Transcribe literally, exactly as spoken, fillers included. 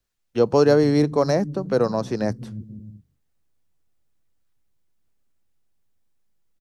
Yo podría vivir con esto, pero no sin esto.